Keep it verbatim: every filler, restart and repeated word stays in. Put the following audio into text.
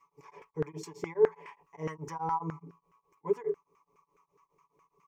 produces here. And um, whether